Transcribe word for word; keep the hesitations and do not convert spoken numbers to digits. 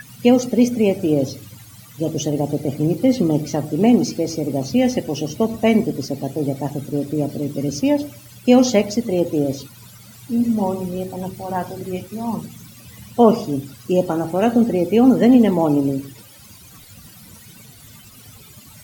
και ως τρεις τριετιές. Για τους εργατοτεχνίτες με εξαρτημένη σχέση εργασίας σε ποσοστό πέντε τοις εκατό για κάθε τριετία προϋπηρεσίας και ως έξι τριετιές. Είναι μόνιμη η επαναφορά των τριετιών? Όχι, η επαναφορά των τριετιών δεν είναι μόνιμη.